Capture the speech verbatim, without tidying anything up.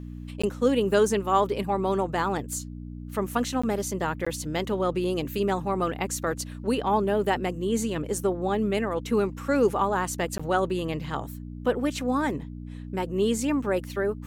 including those involved in hormonal balance. From functional medicine doctors to mental well-being and female hormone experts, we all know that magnesium is the one mineral to improve all aspects of well-being and health. But which one? Magnesium Breakthrough